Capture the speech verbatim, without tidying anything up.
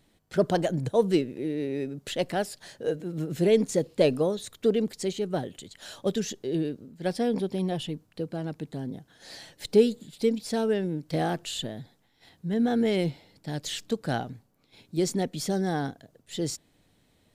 propagandowy przekaz w ręce tego, z którym chce się walczyć. Otóż wracając do tej naszej, do pana pytania, w, tej, w tym całym teatrze my mamy, teatr sztuka jest napisana przez